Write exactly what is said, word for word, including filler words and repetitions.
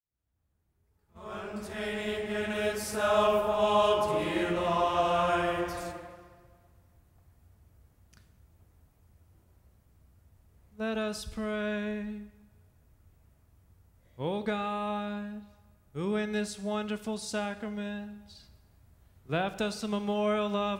Containing in itself all delight. Let us pray. O God, who in this wonderful sacrament left us a memorial of